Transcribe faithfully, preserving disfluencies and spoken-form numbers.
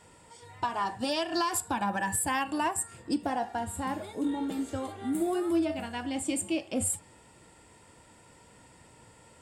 para verlas, para abrazarlas y para pasar un momento muy, muy agradable. Así es que es